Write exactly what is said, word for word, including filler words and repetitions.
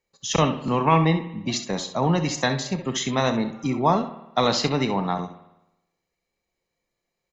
Són normalment vistes a una distància aproximadament igual a la seva diagonal.